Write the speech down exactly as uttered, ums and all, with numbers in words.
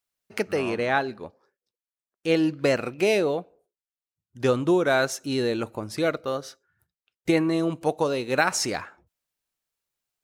Que te no. diré algo. El vergueo de Honduras y de los conciertos tiene un poco de gracia.